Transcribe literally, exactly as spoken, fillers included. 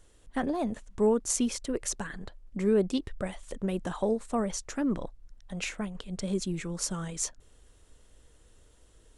At length Broad ceased to expand, drew a deep breath that made the whole forest tremble, and shrank into his usual size.